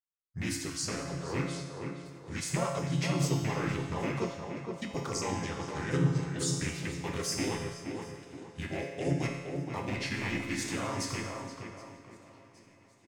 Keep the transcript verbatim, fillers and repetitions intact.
Мистер Саймон Ройс весьма отличился в моральных науках и показал необыкновенные успехи в богословии. Его опыт обучил христианской